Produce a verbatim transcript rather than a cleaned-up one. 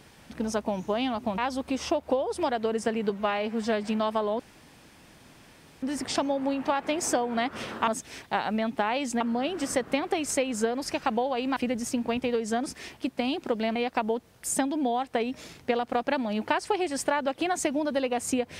que nos acompanham, um caso que chocou os moradores ali do bairro Jardim Nova Londres, que chamou muito a atenção, né? As a, mentais, né? A mãe de setenta e seis anos que acabou aí, uma filha de cinquenta e dois anos que tem problema e acabou sendo morta aí pela própria mãe. O caso foi registrado aqui na segunda delegacia